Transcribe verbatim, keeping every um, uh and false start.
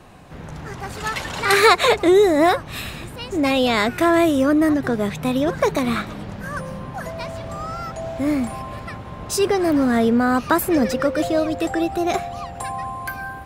ううん、なんや可愛い女の子がふたりおったから。うん、シグナムは今バスの時刻表を見てくれてる。